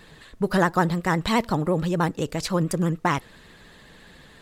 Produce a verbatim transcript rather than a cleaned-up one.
บุคลากรทางการแพทย์ของโรงพยาบาลเอกชนจำนวนแปด